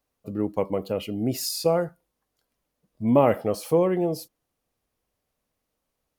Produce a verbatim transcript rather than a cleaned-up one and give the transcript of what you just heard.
det beror på att man kanske missar marknadsföringens